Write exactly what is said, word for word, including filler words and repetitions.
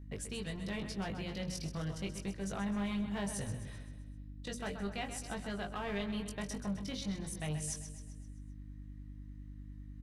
Stephen, don't like the identity politics because I'm my own person. Just like your guest, I feel that Ira needs better competition in the space.